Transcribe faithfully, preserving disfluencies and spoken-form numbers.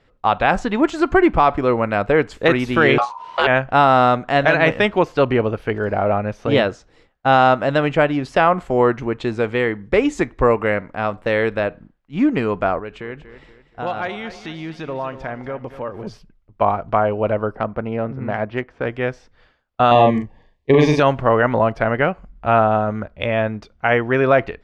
Audacity, which is a pretty popular one out there. It's free it's to free. use. Yeah. Um, and, and I we, think we'll still be able to figure it out, honestly. Yes. Um, and then we try to use SoundForge, which is a very basic program out there that you knew about, Richard. Well, uh, I used to use it a long time ago before it was bought by whatever company owns mm-hmm. Magix, I guess. Um, it was his own program a long time ago, um, and I really liked it.